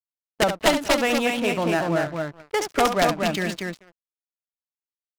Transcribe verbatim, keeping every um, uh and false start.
The Pennsylvania Cable Network. This program features